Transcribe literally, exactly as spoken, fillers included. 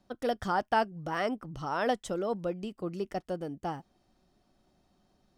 ಹೆಣ್ಮಕ್ಳ ಖಾತಾಕ್ ಬ್ಯಾಂಕ್ ಭಾಳ ಛೊಲೋ ಬಡ್ಡಿ ಕೊಡ್ಲಿಕತ್ತದಂತ